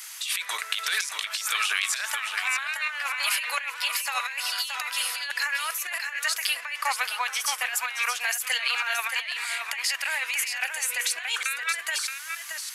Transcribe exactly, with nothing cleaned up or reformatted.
Figurki, to jest gifts, dobrze widzę? Dobrze widzę. Mamy malowanie figurek gipsowych i takich wielkanocnych, ale też takich bajkowych, bo dzieci teraz mają różne style i malowanie. Także trochę wizji artystycznej. Mamy też